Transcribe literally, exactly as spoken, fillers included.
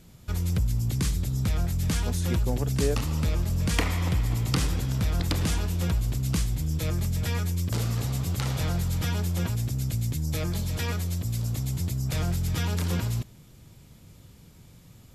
Consegui converter.